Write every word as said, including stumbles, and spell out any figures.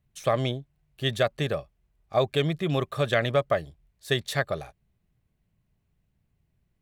ସ୍ୱାମୀ, କି ଜାତିର, ଆଉ କେମିତି ମୂର୍ଖ ଜାଣିବା ପାଇଁ, ସେ ଇଚ୍ଛା କଲା ।